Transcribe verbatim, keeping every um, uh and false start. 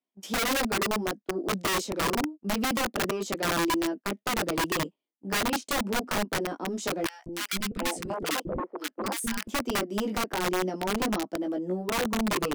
ಧ್ಯೇಯಗಳು ಮತ್ತು ಉದ್ದೇಶಗಳು ವಿವಿಧ ಪ್ರದೇಶಗಳಲ್ಲಿನ ಕಟ್ಟಡಗಳಿಗೆ ಗರಿಷ್ಠ ಭೂಕಂಪನ ಅಂಶಗಳ ನಿಗದಿಪಡಿಸುವಿಕೆ ಮತ್ತು ಸಾಧ್ಯತೆಯ ದೀರ್ಘಕಾಲೀನ ಮೌಲ್ಯಮಾಪನವನ್ನು ಒಳಗೊಂಡಿವೆ.